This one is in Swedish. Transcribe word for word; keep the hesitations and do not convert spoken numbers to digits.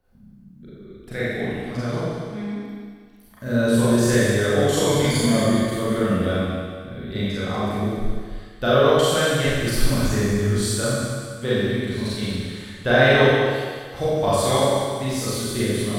trädgård, kan man säga så. Mm. Så vi säljer också någonting som jag byggt från grunden, egentligen alltihop. Där har vi också en jättestor avdelning i hösten, väldigt mycket som ska in. Där är dock, hoppas jag, vissa system som